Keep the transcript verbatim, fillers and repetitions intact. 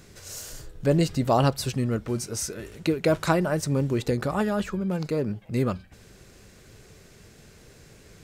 wenn ich die Wahl habe zwischen den Red Bulls, es äh, gab keinen einzigen Moment, wo ich denke, ah ja, ich hole mir mal einen gelben. Nee, Mann.